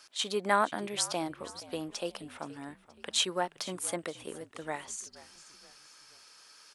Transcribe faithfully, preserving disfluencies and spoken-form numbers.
She did not understand what was being taken from her, but she wept in sympathy with the rest.